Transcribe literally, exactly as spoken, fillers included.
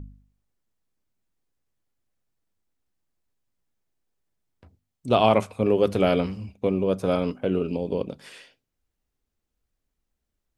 لا اعرف كل لغات العالم، كل لغات العالم، حلو الموضوع ده.